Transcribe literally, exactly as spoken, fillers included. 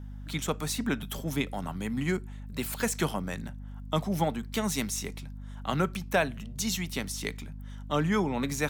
qu'il soit possible de trouver en un même lieu des fresques romaines, un couvent du quinzième siècle, un hôpital du dix-huitième siècle, un lieu où l'on exerçait